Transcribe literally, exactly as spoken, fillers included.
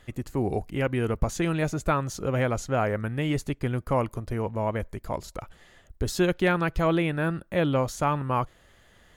nittiotvå och erbjuder personlig assistans över hela Sverige med nio stycken lokalkontor varav ett i Karlstad. Besök gärna Karolinen eller Sandmark.